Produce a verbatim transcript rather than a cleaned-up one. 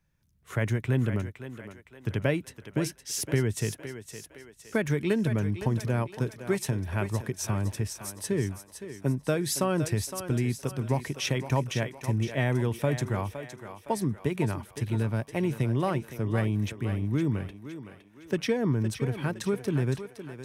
Frederick Lindemann. The debate was spirited. Frederick Lindemann pointed out that Britain had rocket scientists too, and those scientists believed that the rocket-shaped object in the aerial photograph wasn't big enough to deliver anything like the range being rumoured. The Germans would have had to have delivered